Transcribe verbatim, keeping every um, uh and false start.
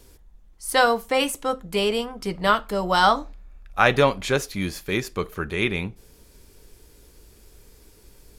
So Facebook dating did not go well? I don't just use Facebook for dating.